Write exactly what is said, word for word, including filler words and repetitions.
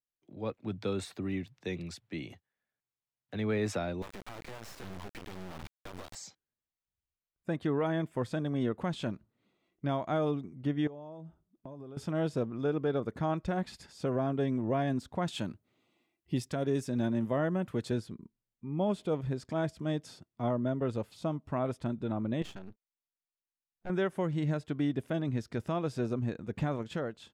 what would those three things be? Anyways, I love your podcast and hope you're doing well. God bless. Thank you, Ryan, for sending me your question. Now, I'll give you all, all the listeners a little bit of the context surrounding Ryan's question. He studies in an environment which is most of his classmates are members of some Protestant denomination, and therefore he has to be defending his Catholicism, the Catholic Church,